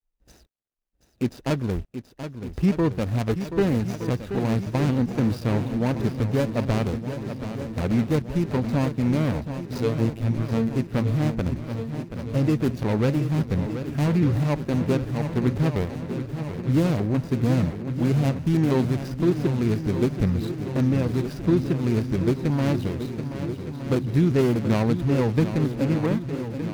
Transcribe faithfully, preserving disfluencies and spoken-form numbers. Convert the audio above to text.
It's ugly. It's ugly. People that have experienced sexualized violence themselves want to forget about it. How do you get people talking now, so they can prevent it from happening? And if it's already happened, how do you help them get help to recover? Yeah, once again, we have females exclusively as the victims, and males exclusively as the victimizers. But do they acknowledge male victims anywhere?